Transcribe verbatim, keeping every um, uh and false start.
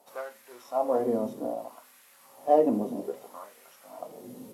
started to do some radio stuff. Hagen was interested in radio stuff.